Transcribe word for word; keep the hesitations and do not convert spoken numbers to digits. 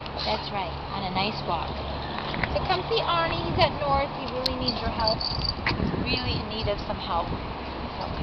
That's right, on a nice walk. So come see Arnie. He's at North. He really needs your help. He's really in need of some help.